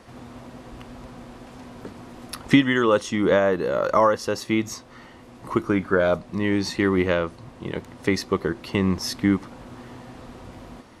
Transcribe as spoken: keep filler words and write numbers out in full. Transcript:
FeedReader lets you add uh, R S S feeds. Quickly grab news. Here we have, you know, Facebook or Kin Scoop.